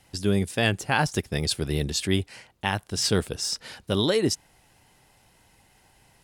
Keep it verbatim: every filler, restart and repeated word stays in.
is doing fantastic things for the industry at the surface. The latest